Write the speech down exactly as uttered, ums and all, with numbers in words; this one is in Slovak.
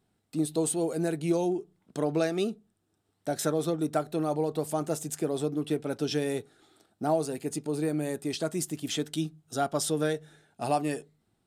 tým s tou svojou energiou problémy, tak sa rozhodli takto, no a bolo to fantastické rozhodnutie, pretože naozaj, keď si pozrieme tie štatistiky všetky zápasové a hlavne